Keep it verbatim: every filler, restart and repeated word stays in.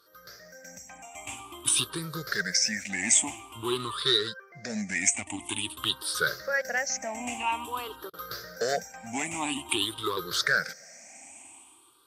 Si tengo que decirle eso, bueno, hey, ¿dónde está Putrid Pizza? Fue tras Tommy, lo han vuelto. Oh, bueno, hay que irlo a buscar.